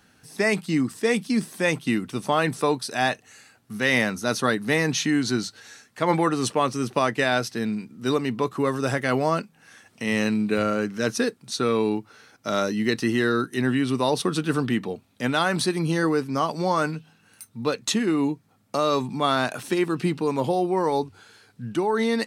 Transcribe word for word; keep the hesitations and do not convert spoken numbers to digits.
Thank you, thank you, thank you to the fine folks at Vans. That's right, Vans Shoes has come on board as a sponsor of this podcast, and they let me book whoever the heck I want, and uh, that's it. So uh, you get to hear interviews with all sorts of different people. And I'm sitting here with not one, but two of my favorite people in the whole world, Dorian